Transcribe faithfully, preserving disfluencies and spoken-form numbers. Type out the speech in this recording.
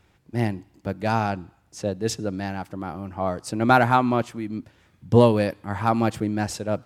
Man, but God said, this is a man after my own heart. So no matter how much we blow it or how much we mess it up,